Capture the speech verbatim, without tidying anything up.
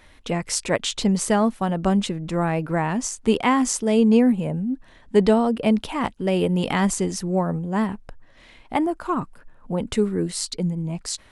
Jack stretched himself on a bunch of dry grass. The ass lay near him, the dog and cat lay in the ass's warm lap, and the cock went to roost in the next